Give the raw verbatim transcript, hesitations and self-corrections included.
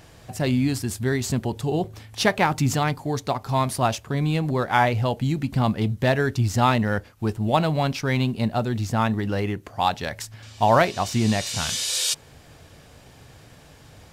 That's how you use this very simple tool. Check out design course dot com slash premium where I help you become a better designer with one-on-one training and other design related projects. All right, I'll see you next time.